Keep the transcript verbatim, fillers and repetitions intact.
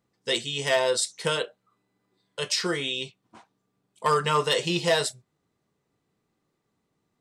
that he has cut a tree, or no, that he has